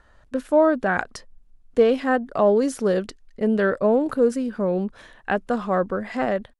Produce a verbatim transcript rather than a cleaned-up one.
Before that, they had always lived in their own cozy home at the harbor head.